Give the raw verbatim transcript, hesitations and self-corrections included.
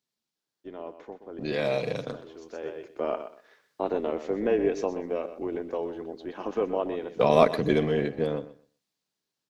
you know, a properly Yeah, yeah. substantial stake. But I don't know, for maybe it's something that we'll indulge in once we have the money and a Oh, that could be the move, yeah.